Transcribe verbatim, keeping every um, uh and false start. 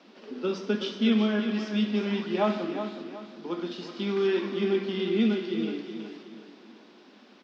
Досточтимые пресвитеры и диаконы, благочестивые иноки и инокини,